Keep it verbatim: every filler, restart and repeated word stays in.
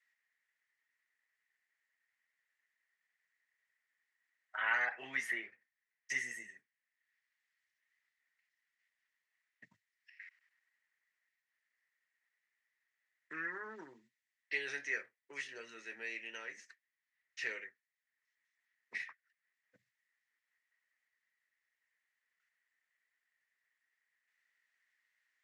Ah, uy, sí. Sí, sí, sí, sí. Mm, tiene sentido. Uy, los dos de Medellín Ice. Chévere.